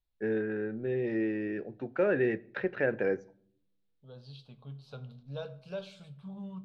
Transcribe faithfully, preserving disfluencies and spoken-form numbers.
Euh, mais en tout cas, elle est très très intéressante. Vas-y, je t'écoute. Ça me... Là, là, je suis tout,